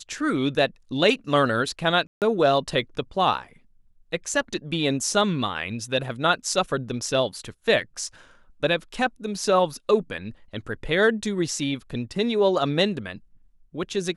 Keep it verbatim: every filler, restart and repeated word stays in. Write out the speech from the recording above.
It's true that late learners cannot so well take the ply, except it be in some minds that have not suffered themselves to fix, but have kept themselves open and prepared to receive continual amendment, which is